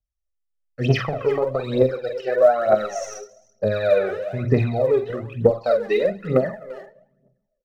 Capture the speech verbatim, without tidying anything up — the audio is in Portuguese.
A gente comprou uma banheira daquelas é, com termômetro que bota dentro, né?